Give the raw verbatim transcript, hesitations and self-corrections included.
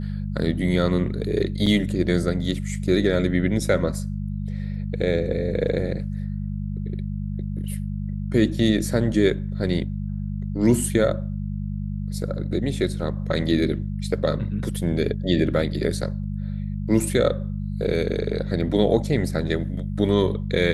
Hani dünyanın e, iyi ülkeleri, en azından gelişmiş ülkeleri genelde birbirini sevmez. E, peki sence hani Rusya, mesela demiş ya Trump, ben gelirim işte, ben Hı hı. Putin de gelir ben gelirsem. Rusya e, hani buna okey mi sence? Bu- Bunu e,